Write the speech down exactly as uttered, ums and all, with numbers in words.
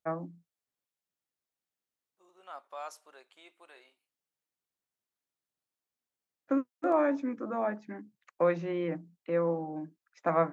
Então, Tudo na paz por aqui e por aí. tudo ótimo, tudo ótimo. Hoje eu estava